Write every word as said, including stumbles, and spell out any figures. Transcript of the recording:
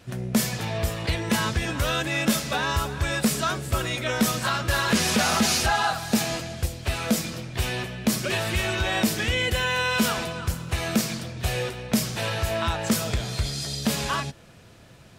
And I've been running about with some funny girls. I'm not showing up, but if you let me down, I'll tell you. I